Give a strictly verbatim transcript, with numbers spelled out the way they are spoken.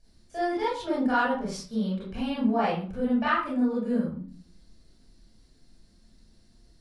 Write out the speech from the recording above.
So the Dutchman got up a scheme to paint him white and put him back in the lagoon.